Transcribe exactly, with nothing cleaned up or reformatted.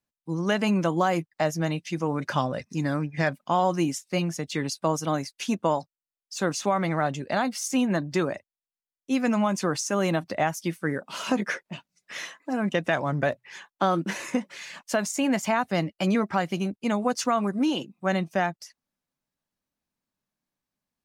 living the life, as many people would call it. You know, you have all these things at your disposal, all these people sort of swarming around you. And I've seen them do it. Even the ones who are silly enough to ask you for your autograph. I don't get that one, but, um, so I've seen this happen, and you were probably thinking, you know, what's wrong with me? When in fact,